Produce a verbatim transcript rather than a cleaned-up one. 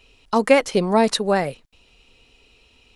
I'll get him right away.